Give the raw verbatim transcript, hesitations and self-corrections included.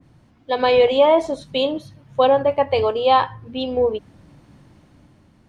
La mayoría de sus films fueron de categoría B-movie.